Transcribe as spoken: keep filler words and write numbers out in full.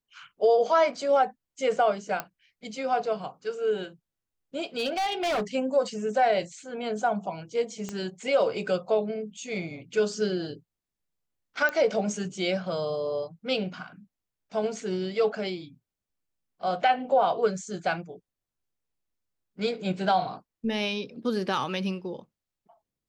我花一句话介绍一下，一句话就好，就是你你应该没有听过，其实，在市面上坊间其实只有一个工具，就是它可以同时结合命盘，同时又可以呃单卦问世占卜，你你知道吗？没不知道，没听过。